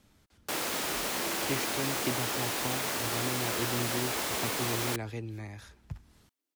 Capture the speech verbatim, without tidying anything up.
Crichton, qui est donc l'enfant, le ramène à Édimbourg afin qu'il rejoigne la Reine-Mère.